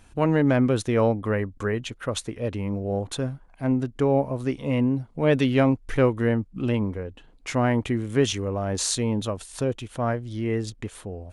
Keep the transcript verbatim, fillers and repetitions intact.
One remembers the old grey bridge across the eddying water, and the door of the inn where the young pilgrim lingered, trying to visualize scenes of thirty-five years before.